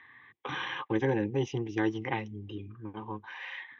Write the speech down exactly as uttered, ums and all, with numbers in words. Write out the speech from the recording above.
我这个人内心比较阴暗一点，然后